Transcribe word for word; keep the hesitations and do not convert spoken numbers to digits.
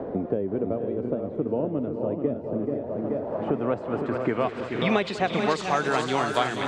David, about what you're saying, sort of ominous, I guess. Should the rest of us just give up? You might just have to work harder on your environment.